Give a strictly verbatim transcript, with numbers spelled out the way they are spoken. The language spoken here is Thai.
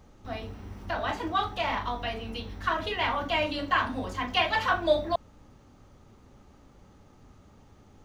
เฮ้ยแต่ว่าฉันว่าแกเอาไปจริงๆคราวที่แล้วแกยืมต่างหูฉันแกก็ทำมุก